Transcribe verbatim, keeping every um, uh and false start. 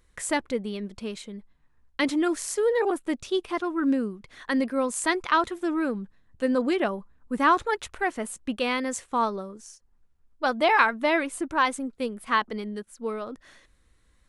accepted the invitation, and no sooner was the tea kettle removed and the girls sent out of the room than the widow, without much preface, began as follows. Well, there are very surprising things happen in this world.